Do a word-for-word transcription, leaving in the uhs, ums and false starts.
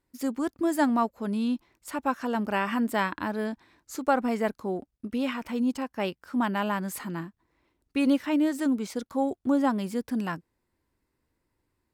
जोबोद मोजां मावख'नि साफा खालामग्रा हान्जा आरो सुपारभाइजारखौ बे हाथाइनि थाखाय खोमाना लानो साना, बेनिखायनो जों बिसोरखौ मोजाङै जोथोन ला।